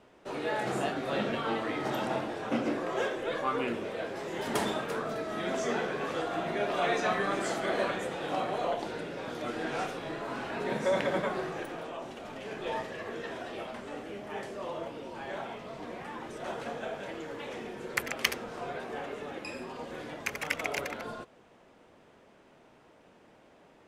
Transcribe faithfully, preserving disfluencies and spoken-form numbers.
I mean,